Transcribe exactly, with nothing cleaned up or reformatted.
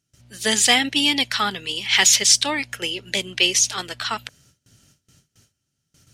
The Zambian economy has historically been based on the copper.